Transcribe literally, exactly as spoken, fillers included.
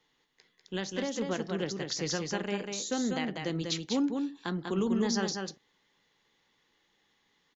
Les tres obertures d'accés al carrer són d'arc de mig punt amb columnes als